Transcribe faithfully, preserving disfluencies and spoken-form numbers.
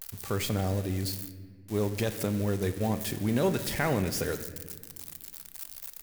personalities will get them where they want to. We know the talent is there.